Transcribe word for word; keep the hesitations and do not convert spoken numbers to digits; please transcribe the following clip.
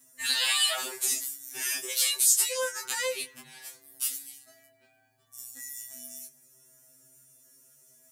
You keep stealing the bait.